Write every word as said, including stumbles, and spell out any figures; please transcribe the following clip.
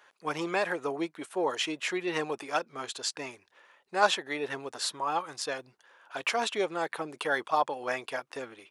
When he met her the week before, she had treated him with the utmost disdain. Now she greeted him with a smile and said, "I trust you have not come to carry Papa away in captivity."